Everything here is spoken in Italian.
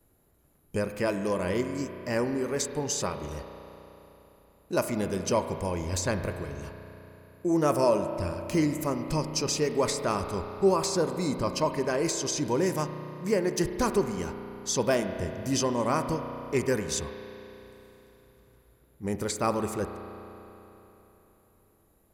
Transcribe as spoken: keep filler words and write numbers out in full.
Perché allora egli è un irresponsabile. La fine del gioco poi è sempre quella. Una volta che il fantoccio si è guastato o ha servito a ciò che da esso si voleva, viene gettato via, sovente disonorato e deriso. Mentre stavo riflettendo